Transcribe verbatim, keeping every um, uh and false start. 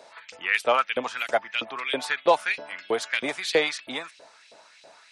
Y a esta hora tenemos en la capital turolense doce, en Huesca dieciséis y en